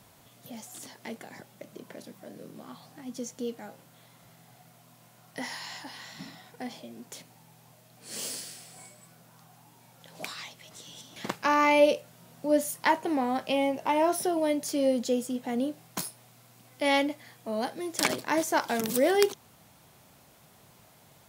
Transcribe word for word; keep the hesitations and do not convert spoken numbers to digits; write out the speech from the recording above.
Yes, I got her birthday present from the mall. I just gave out uh, a hint. Why, Vicky? I was at the mall, and I also went to JCPenney. And let me tell you, I saw a really